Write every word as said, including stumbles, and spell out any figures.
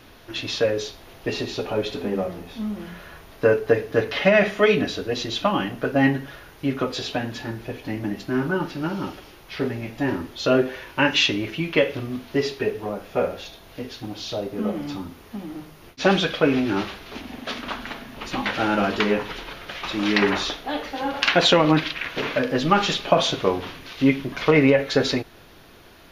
She says, this is supposed to be like this. Mm. The, the, the carefreeness of this is fine, but then you've got to spend ten, fifteen minutes now mounting that up, trimming it down. So actually, if you get them, this bit right first, it's going to save you a lot mm. of time. Mm. In terms of cleaning up, it's not a bad idea to use. That's all right, man. As much as possible, you can clear the excess ink